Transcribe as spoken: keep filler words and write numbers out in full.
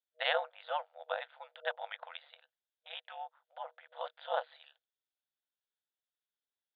তেওঁ নিজৰ মোবাইল ফোনটোতে বমি কৰিছিল। এইটো বৰ বিভৎস আছিল।